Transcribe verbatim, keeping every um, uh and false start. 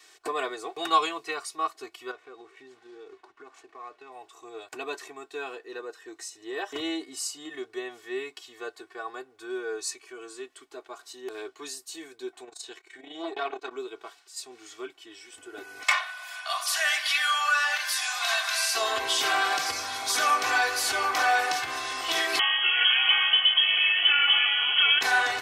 comme à la maison. Mon Orion T R Smart qui va faire office de coupleur séparateur entre la batterie moteur et la batterie auxiliaire. Et ici le B M W qui va te permettre de sécuriser toute ta partie positive de ton circuit vers le tableau de répartition douze volts qui est juste là.